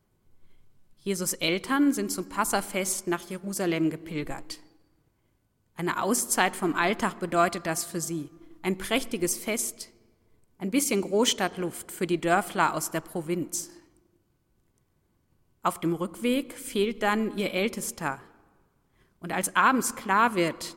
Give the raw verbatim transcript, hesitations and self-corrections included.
Jesus' Eltern sind zum Passafest nach Jerusalem gepilgert. Eine Auszeit vom Alltag bedeutet das für sie. Ein prächtiges Fest, ein bisschen Großstadtluft für die Dörfler aus der Provinz. Auf dem Rückweg fehlt dann ihr Ältester. Und als abends klar wird,